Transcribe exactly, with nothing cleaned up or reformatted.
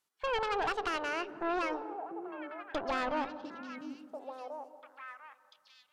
ถ้าเรามาระบุราชการนะรู้ยังติดยาวด้วย